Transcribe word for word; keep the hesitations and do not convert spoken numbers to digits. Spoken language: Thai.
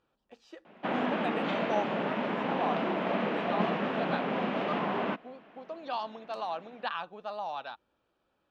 ไอ้เชี่ยแต่เด็กโตมึงตลอดไม่ต้องแต่แบบกูกูต้องยอมมึงตลอดมึงด่ากูตลอดอ่ะ